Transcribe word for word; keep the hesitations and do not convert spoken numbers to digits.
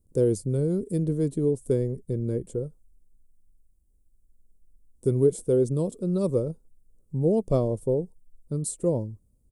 there is no individual thing in nature than which there is not another more powerful and strong.